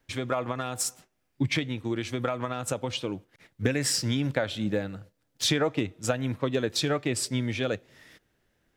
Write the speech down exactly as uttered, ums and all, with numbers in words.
když vybral dvanáct učedníků, když vybral dvanáct apoštolů. Byli s ním každý den. Tři roky za ním chodili, tři roky s ním žili.